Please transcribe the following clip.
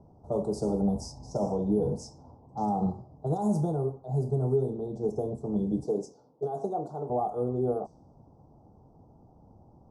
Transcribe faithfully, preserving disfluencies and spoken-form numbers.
focus over the next several years. Um, and that has been a has been a really major thing for me because, you know, I think I'm kind of a lot earlier